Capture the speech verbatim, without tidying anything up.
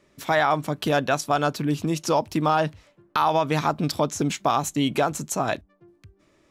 Feierabendverkehr, das war natürlich nicht so optimal, aber wir hatten trotzdem Spaß die ganze Zeit.